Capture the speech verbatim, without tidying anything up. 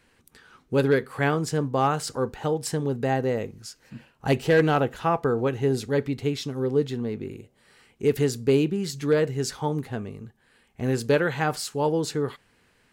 whether it crowns him boss or pelts him with bad eggs. I care not a copper what his reputation or religion may be. If his babies dread his homecoming, and his better half swallows her,